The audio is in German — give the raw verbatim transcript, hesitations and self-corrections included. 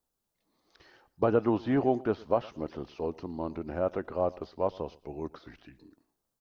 Bei der Dosierung des Waschmittels sollte man den Härtegrad des Wassers berücksichtigen.